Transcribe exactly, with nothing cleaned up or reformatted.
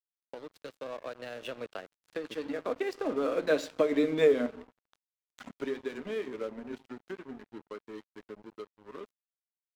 Paluckas, o, o ne Žemaitaitis. Tai čia nieko keisto, nes pagrindinė priedermė yra ministrui pirmininkui pateikti kandidatūras